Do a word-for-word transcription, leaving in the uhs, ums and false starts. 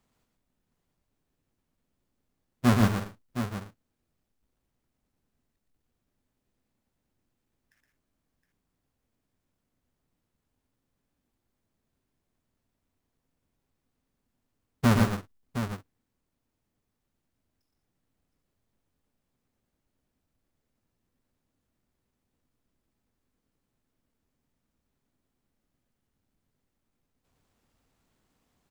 हुँ, हुँ, हुँ। हुँ, हुँ। हुँ, हुँ, हुँ। हुँ, हुँ।